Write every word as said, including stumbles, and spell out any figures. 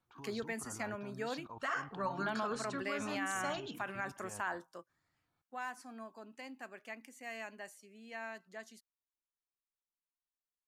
che io penso siano migliori, non ho problemi a fare un altro salto. Qua sono contenta perché anche se andassi via già ci